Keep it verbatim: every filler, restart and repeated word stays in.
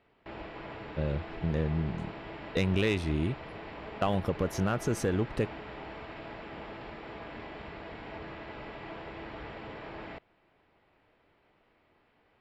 englezii s-au încăpățânat să se lupte